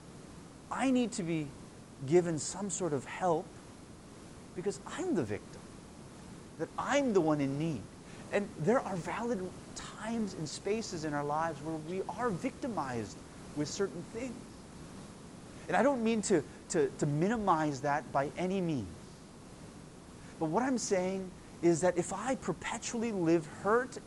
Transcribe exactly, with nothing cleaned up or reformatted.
I need to be given some sort of help because I'm the victim, that I'm the one in need. And there are valid times and spaces in our lives where we are victimized with certain things. And I don't mean to, to, to minimize that by any means. But what I'm saying is that if I perpetually live hurt